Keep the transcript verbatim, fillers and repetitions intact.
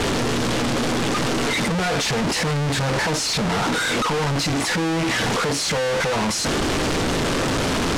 A merchant turned to a customer who wanted three crystal glass.